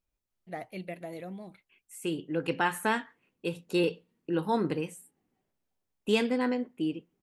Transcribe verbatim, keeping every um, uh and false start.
la- el verdadero amor. Sí, lo que pasa es que los hombres tienden a mentir